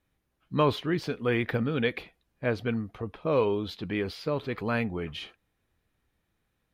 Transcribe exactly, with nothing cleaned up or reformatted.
Most recently, Camunic has been proposed to be a Celtic language.